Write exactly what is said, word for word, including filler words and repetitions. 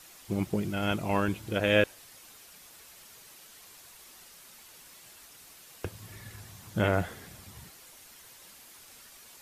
one point nine orange that I had. Uh,